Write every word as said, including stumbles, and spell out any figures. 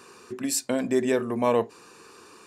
plus un derrière le Maroc.